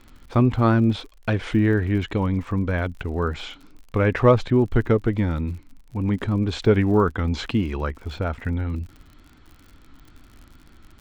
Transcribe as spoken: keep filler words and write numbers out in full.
Sometimes I fear he is going from bad to worse, but I trust he will pick up again when we come to steady work on ski like this afternoon.